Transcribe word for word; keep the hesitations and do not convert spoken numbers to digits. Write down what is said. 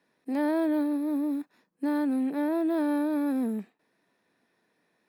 Na na na na na na.